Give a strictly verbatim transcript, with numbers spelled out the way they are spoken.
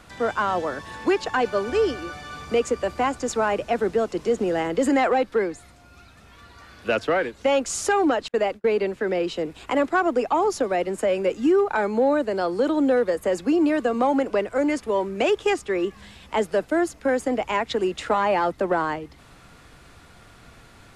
per hour, which I believe makes it the fastest ride ever built at Disneyland. Isn't that right, Bruce? That's right. It's... Thanks so much for that great information. And I'm probably also right in saying that you are more than a little nervous as we near the moment when Ernest will make history as the first person to actually try out the ride.